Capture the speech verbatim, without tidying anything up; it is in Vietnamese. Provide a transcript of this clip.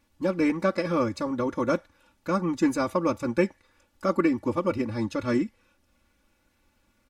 Nhắc đến các kẽ hở trong đấu thầu đất, các chuyên gia pháp luật phân tích, các quy định của pháp luật hiện hành cho thấy